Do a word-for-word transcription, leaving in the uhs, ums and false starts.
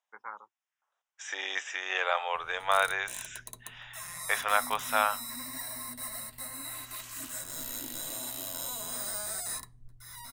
pesar. Sí, sí, el amor de madre es, es una cosa...